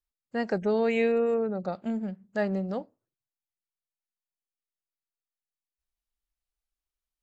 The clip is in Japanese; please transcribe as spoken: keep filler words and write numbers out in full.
なんかどういうのが、うんうん、来年の